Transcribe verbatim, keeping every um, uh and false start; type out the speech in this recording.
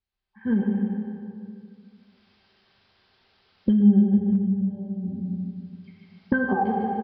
はい。うーん。なんか